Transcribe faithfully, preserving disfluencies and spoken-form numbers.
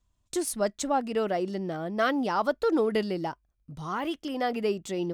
ಇಷ್ಟ್ ಸ್ವಚ್ಛವಾಗಿರೋ ರೈಲನ್ನ ನಾನ್ ಯಾವತ್ತೂ ನೋಡಿರ್ಲಿಲ್ಲ! ಭಾರೀ ಕ್ಲೀನಾಗಿದೆ ಈ ಟ್ರೈನು!